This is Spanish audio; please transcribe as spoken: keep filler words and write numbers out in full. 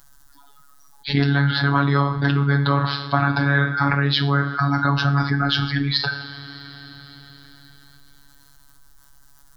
Hitler se valió de Ludendorff para tener a Reichswehr a la causa nacionalsocialista.